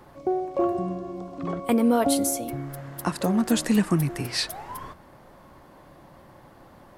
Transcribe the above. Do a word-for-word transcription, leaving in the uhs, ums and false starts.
An emergency. Αυτόματος τηλεφωνητής.